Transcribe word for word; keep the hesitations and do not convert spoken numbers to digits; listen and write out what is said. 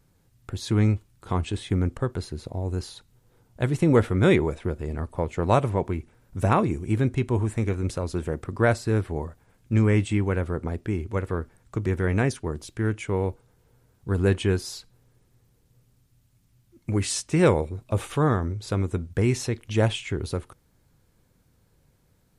pursuing conscious human purposes, all this, everything we're familiar with really in our culture, a lot of what we value, even people who think of themselves as very progressive or new agey, whatever it might be, whatever could be a very nice word, spiritual, religious, we still affirm some of the basic gestures of